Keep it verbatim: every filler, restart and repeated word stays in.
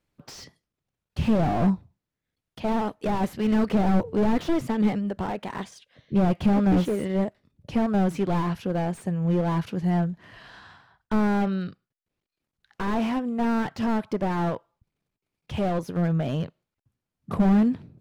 Kale. Kale, yes, we know Kale. We actually sent him the podcast. Yeah, Kale knows. It. Kale knows he laughed with us, and we laughed with him. Um, I have not talked about Kale's roommate, Corn.